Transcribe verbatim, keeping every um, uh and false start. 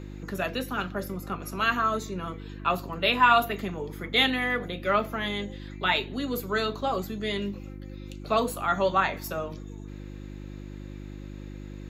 Because at this time, the person was coming to my house, you know, I was going to their house. They came over for dinner with their girlfriend. Like, we was real close. We've been close our whole life. So